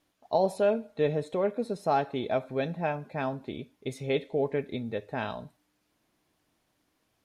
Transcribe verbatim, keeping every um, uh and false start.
Also, the Historical Society of Windham County is headquartered in the town.